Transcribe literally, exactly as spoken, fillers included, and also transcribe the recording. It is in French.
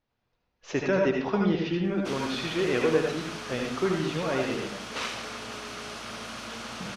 C'est un des premiers films dont le sujet est relatif à une collision aérienne.